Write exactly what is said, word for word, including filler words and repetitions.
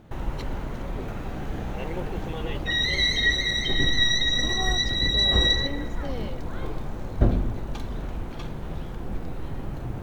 何も進まないじゃん。それはちょっと先生